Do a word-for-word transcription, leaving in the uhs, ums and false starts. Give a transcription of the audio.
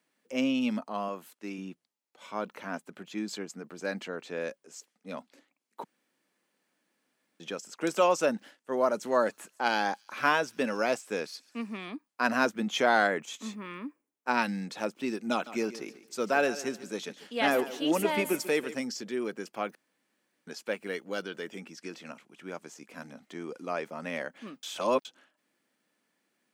aim of the podcast, the producers and the presenter, to, you know, justice. Chris Dawson, for what it's worth, uh, has been arrested mm-hmm. and has been charged mm-hmm. and has pleaded not, not guilty. guilty. So that is his position. Yes, now, one of people's favourite things to do with this podcast is speculate whether they think he's guilty or not, which we obviously cannot do live on air. Hmm. So